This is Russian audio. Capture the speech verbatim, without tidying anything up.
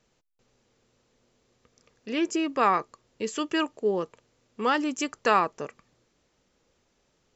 леди баг и супер кот маледиктатор